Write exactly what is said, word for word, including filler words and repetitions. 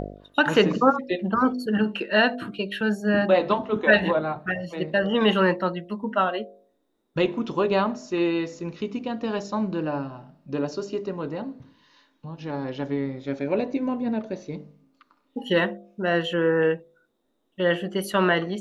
Je crois que c'est Don't, Don't Look Up ou quelque chose. euh, Ouais, Don't Look Up, Pas vu. voilà. Ouais, je l'ai Ouais. pas vu, mais j'en ai entendu beaucoup parler. Bah écoute, regarde, c'est c'est une critique intéressante de la, de la société moderne. Moi, j'a- j'avais j'avais relativement bien apprécié. Ok, bah je, je vais l'ajouter sur ma liste.